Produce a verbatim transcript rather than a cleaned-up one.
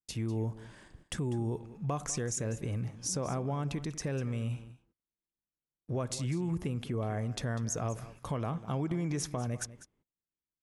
you to box yourself in. So I want you to tell me what you think you are in terms of color. And we're doing this for an experiment.